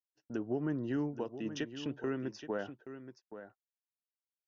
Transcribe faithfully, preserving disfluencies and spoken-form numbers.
The woman knew what the Egyptian pyramids were.